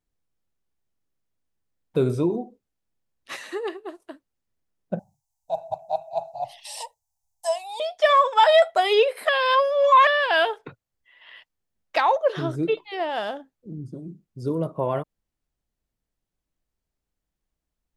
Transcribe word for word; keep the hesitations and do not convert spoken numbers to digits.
Từ rũ. Tự nhiên cho bao nhiêu tự nhiên kham quá à. Cấu Từ thật rũ. kia. Rũ. Rũ là khó.